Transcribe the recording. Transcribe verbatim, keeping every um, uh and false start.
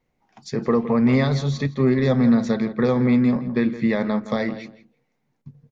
Se proponía sustituir y amenazar el predominio del Fianna Fáil.